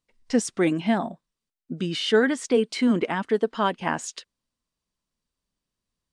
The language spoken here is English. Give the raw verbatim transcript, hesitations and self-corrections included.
to Spring Hill. Be sure to stay tuned after the podcast